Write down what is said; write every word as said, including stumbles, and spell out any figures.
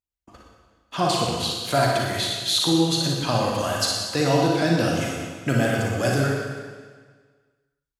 Hospitals, factories, schools, and power plants, they all depend on you, no matter the weather,